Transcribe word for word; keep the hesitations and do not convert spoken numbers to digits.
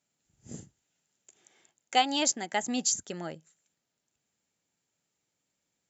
конечно космический мой